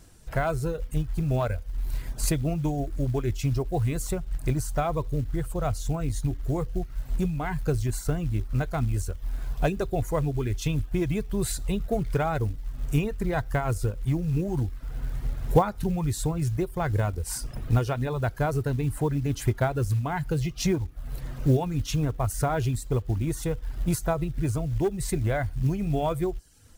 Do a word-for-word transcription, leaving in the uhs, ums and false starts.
casa em que mora. Segundo o boletim de ocorrência, ele estava com perfurações no corpo e marcas de sangue na camisa. Ainda conforme o boletim, peritos encontraram entre a casa e o muro quatro munições deflagradas. Na janela da casa também foram identificadas marcas de tiro. O homem tinha passagens pela polícia e estava em prisão domiciliar no imóvel